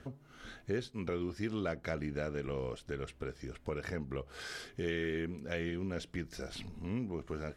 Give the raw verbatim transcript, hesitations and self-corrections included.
es reducir la calidad de los de los precios. Por ejemplo, eh, hay unas pizzas, pues, pues